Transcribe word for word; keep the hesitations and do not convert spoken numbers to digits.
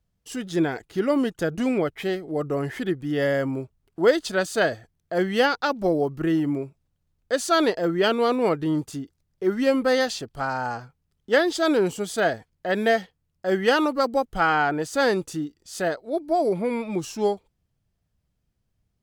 so gyina kilomita dunwɔtwe wɔ dɔnhwere biara mu. Wei kyerɛ sɛ awia abɔ wɔ bere yi mu. Esiane awia no ano ɔden nti, ewiem bɛyɛ hye paa. Yɛnhyɛ ne nso sɛ ɛnɛ awia no bɛbɔ paa ne sɛ nti sɛ wobɔ wo ho musuo